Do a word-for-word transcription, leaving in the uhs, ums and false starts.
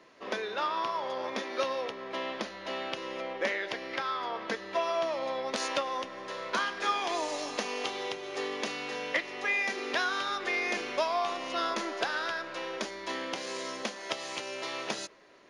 Long ago, there's a calm before the storm. I know it's been coming for some time.